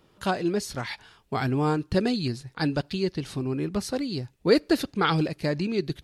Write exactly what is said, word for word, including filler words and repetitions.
المسرح وعنوان تميز عن بقية الفنون البصرية. ويتفق معه الأكاديمي الدكتور